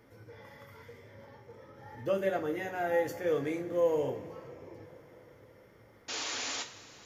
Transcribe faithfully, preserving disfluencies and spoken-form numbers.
dos de la mañana de este domingo